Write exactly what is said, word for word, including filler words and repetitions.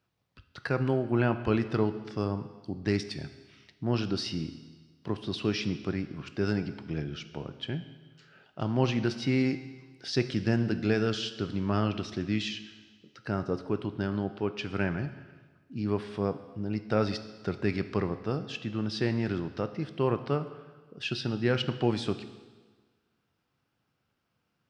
така много голяма палитра от, от действия. Може да си просто да сложиш ни пари и въобще да не ги погледаш повече, а може и да си всеки ден да гледаш, да внимаваш, да следиш, така нататък, което отнема много повече време. И в нали, тази стратегия първата ще ти донесе едни резултати и втората ще се надяваш на по-високи